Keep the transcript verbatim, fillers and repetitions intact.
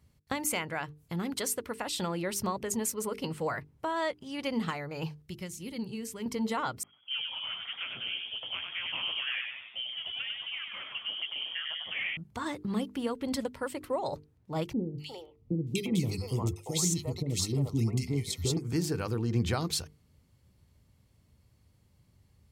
I'm Sandra, and I'm just the professional your small business was looking for. But you didn't hire me because you didn't use LinkedIn Jobs. But might be open to the perfect role, like me. In a given month, over seventy percent of LinkedIn users visit other leading job sites.